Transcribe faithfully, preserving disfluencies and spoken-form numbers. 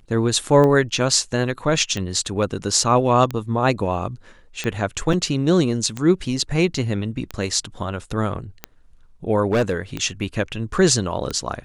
There was forward just then a question as to whether the Sawab of Maigwab should have twenty millions of rupees paid to him and be placed upon a throne, or whether he should be kept in prison all his life.